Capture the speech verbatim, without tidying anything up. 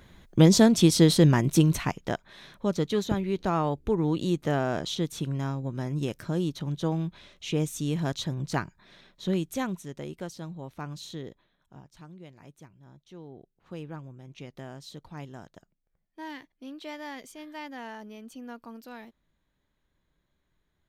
人生其实是蛮精彩的，或者就算遇到不如意的事情呢，我们也可以从中学习和成长。所以这样子的一个生活方式，呃，长远来讲呢，就会让我们觉得是快乐的。那您觉得现在的年轻的工作人